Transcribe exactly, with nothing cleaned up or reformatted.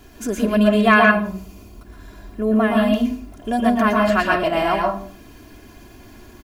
สื่อพิมพ์วันนี้หรือยังรู้ไหมเรื่องเงินตายมันขาดไปแล้ว